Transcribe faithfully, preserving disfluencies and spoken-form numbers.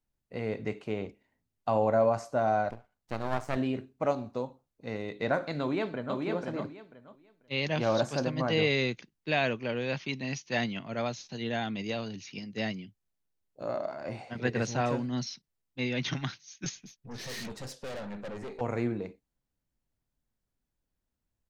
eh, de que ahora va a estar, ya no va a salir pronto. Eh, era en noviembre, ¿no? Que iba a Noviembre, ¿no? salir. Era Y ahora sale en mayo. supuestamente, claro, claro, era fin de este año. Ahora va a salir a mediados del siguiente año. Ay, Han e- es retrasado mucha, unos medio año más. mucha, mucha espera, me parece horrible.